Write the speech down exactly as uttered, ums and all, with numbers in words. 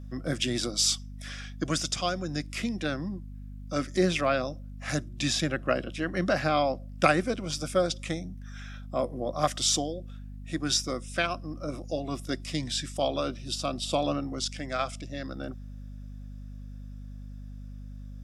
of Jesus. It was the time when the kingdom of Israel had disintegrated. Do you remember how David was the first king? Uh, well, after Saul, he was the fountain of all of the kings who followed. His son Solomon was king after him, and then